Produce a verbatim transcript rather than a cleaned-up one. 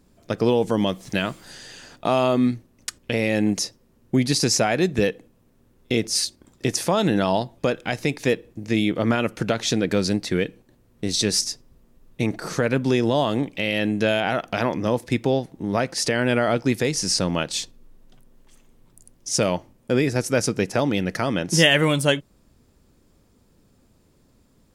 like a little over a month now. Um, and we just decided that it's it's fun and all, but I think that the amount of production that goes into it is just incredibly long, and uh, I don't know if people like staring at our ugly faces so much. So at least that's that's what they tell me in the comments. Yeah, everyone's like,